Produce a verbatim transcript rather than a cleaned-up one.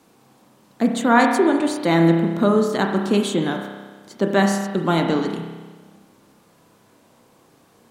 I tried to understand the proposed application of to the best of my ability.